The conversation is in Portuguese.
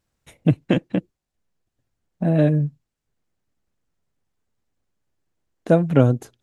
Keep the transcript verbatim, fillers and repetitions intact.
É, então pronto.